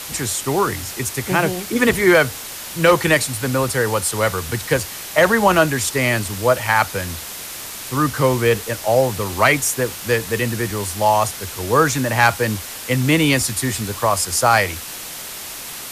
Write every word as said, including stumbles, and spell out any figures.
just stories. It's to kind mm-hmm. of, even if you have no connection to the military whatsoever, because everyone understands what happened through COVID and all of the rights that, that, that individuals lost, the coercion that happened in many institutions across society.